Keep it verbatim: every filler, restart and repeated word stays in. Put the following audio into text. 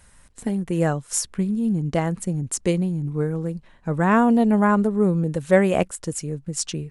sang the elf, springing and dancing and spinning and whirling around and around the room in the very ecstasy of mischief.